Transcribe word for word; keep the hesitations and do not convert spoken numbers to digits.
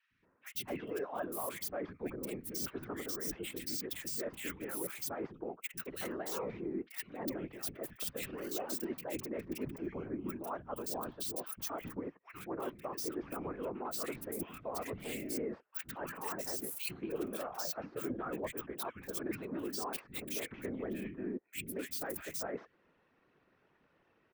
I love Facebook Links for the reason that you just suggested there with Facebook. It allows you to manually test, especially allows you to stay connected with people who you might otherwise have lost touch with. When I bump into someone who I might not have seen for five or ten years, I kind of have this feeling that I, I sort of know what they've been up to, and it's a really nice connection when you do meet face to face.